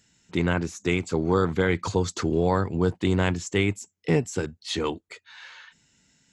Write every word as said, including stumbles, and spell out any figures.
the United States, or we're very close to war with the United States, it's a joke.